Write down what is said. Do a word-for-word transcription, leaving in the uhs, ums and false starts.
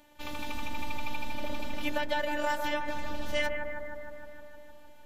Kita cari rahasia. Set.